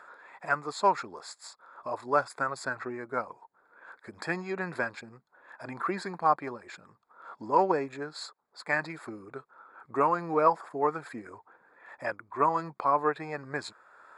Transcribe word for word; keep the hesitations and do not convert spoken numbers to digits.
and the socialists of less than a century ago. Continued invention, an increasing population, low wages, scanty food, growing wealth for the few, and growing poverty and misery